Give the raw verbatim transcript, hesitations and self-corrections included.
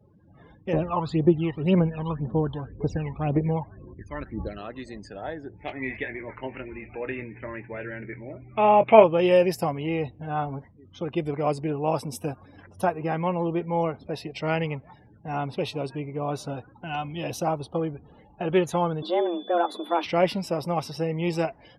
yeah, obviously a big year for him, and I'm looking forward to, to seeing him play a bit more. He's thrown a few Donargis in today. Is it something he's getting a bit more confident with his body and throwing his weight around a bit more? Oh, probably, yeah, this time of year. Um, we sort of give the guys a bit of license to, to take the game on a little bit more, especially at training, and um, especially those bigger guys. So, um, yeah, Sava's probably had a bit of time in the gym and built up some frustration, so it's nice to see him use that